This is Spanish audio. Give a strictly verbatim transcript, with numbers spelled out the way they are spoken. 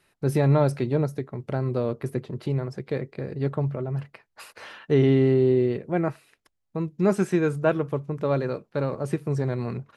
Decían, no, es que yo no estoy comprando que esté hecho en China, no sé qué, que yo compro la marca. Y bueno, un- no sé si es darlo por punto válido, pero así funciona el mundo.